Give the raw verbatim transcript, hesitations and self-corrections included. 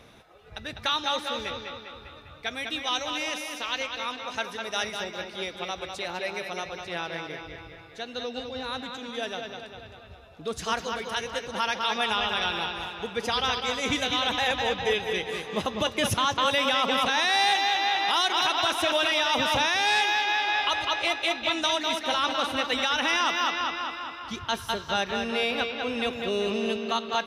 अभी काम और सुन ले, कमेटी वालों ने सारे काम को हर जिम्मेदारी सौंप रखी है, फला बच्चे हारेंगे, फला बच्चे हारेंगे। चंद लोगों को यहाँ भी चुन लिया जाता है, दो चार को बैठा देते, तुम्हारा काम है नारा लगाना। वो बेचारा अकेले ही लगा रहा है बहुत देर से। मोहब्बत के साथ बोले या हुसैन, और मोहब्बत से बोले या हुसैन। अब अब एक एक बंदा और इस कलाम को सुनने तैयार हैं आप कि असगर ने अपने खून का